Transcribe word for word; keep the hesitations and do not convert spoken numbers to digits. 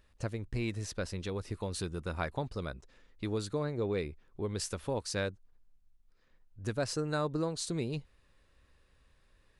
Having paid his passenger what he considered a high compliment, he was going away, where Mister Fogg said, "The vessel now belongs to me."